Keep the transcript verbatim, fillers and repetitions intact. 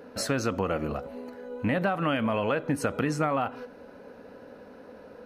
sve zaboravila. Nedavno je maloletnica priznala